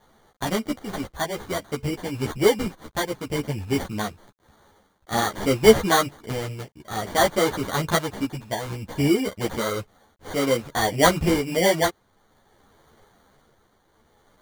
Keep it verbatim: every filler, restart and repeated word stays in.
הרשת שתתחדש סקריישן ושגרבי תתחדש סקריישן this month. Uh, so this month, um, uh, Darkseid is Uncovered Secrets Volume two, which are sort of uh, young period, more young